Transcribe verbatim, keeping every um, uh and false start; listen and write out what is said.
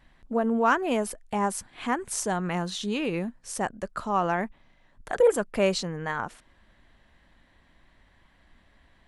When one is as handsome as you, said the caller, that is occasion enough.